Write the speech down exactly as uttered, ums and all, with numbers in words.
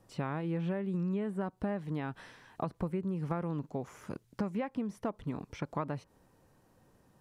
jeżeli nie zapewnia odpowiednich warunków, to w jakim stopniu przekłada się